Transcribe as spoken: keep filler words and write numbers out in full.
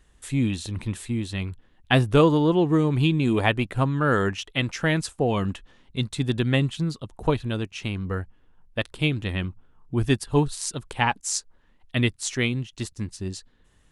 fused and confusing, as though the little room he knew had become merged and transformed into the dimensions of quite another chamber that came to him with its hosts of cats and its strange distances.